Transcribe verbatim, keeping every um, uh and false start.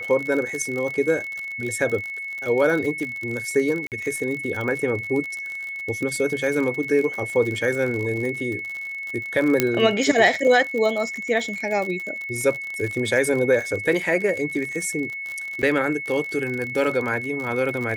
الحوار ده انا بحس ان هو كده لسبب. اولا انت نفسيا بتحسي ان انت عملتي مجهود، وفي نفس الوقت مش عايزه المجهود ده يروح على الفاضي، مش عايزه ان ان انت تكمل وما تجيش على اخر وقت وانقص كتير عشان حاجه عبيطه. بالظبط، انت مش عايزه ان ده يحصل. تاني حاجه انت بتحسي ان دايما عندك توتر ان الدرجه مع دي ومع درجه مع